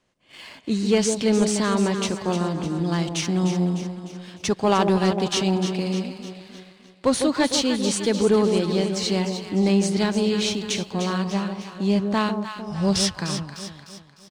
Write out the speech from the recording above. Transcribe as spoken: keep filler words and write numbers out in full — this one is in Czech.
Jestli masáme čokoládu mléčnou, čokoládové tyčinky, posluchači jistě budou vědět, že nejzdravější čokoláda je ta hořká.